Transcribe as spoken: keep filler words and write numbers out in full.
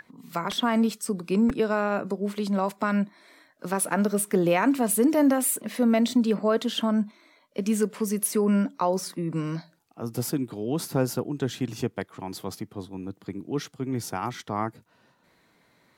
wahrscheinlich zu Beginn ihrer beruflichen Laufbahn was anderes gelernt. Was sind denn das für Menschen, die heute schon diese Positionen ausüben? Also das sind großteils sehr unterschiedliche Backgrounds, was die Personen mitbringen. Ursprünglich sehr stark